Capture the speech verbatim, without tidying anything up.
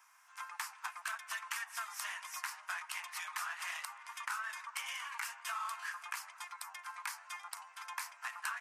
I've got to get some sense back into my head. I'm in the dark.